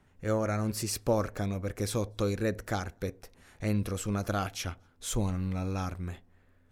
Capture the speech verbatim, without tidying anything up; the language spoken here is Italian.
e ora non si sporcano perché sotto il red carpet entro su una traccia, suonano l'allarme.